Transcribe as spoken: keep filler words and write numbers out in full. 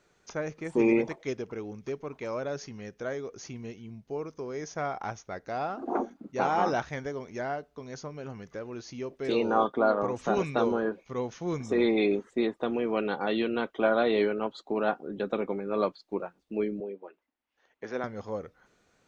¿Sabes qué? Sí, Felizmente que te pregunté porque ahora si me traigo, si me importo esa hasta acá, ya ajá. la gente con, ya con eso me los metí al bolsillo, Sí, no, pero claro, está, está profundo, muy, profundo. sí, sí, está muy buena. Hay una clara y hay una oscura. Yo te recomiendo la oscura, es muy, muy buena. Esa es la mejor.